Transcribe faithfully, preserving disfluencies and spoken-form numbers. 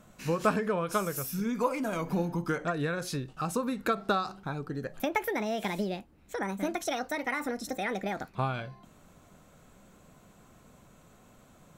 ボタンが分かんなかった。すごいのよ広告。あ、いやらしい。遊び方。はい、送りで選択すんだね。 A から D で。そうだね、選択肢がよっつあるからそのうちひとつ選んでくれよと。はい。